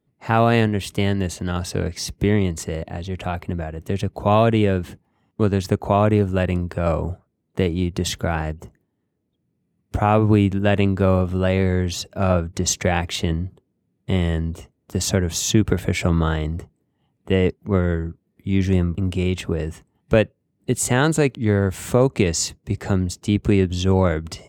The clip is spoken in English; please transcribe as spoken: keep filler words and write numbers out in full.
how I understand this and also experience it as you're talking about it, there's a quality of, well, there's the quality of letting go that you described. Probably letting go of layers of distraction and the sort of superficial mind that we're usually engaged with. But it sounds like your focus becomes deeply absorbed